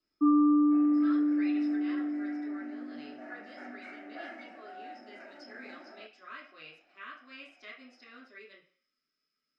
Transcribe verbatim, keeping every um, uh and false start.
Concrete is renowned for its durability. For this reason, many people use this material to make driveways, pathways, stepping stones, or even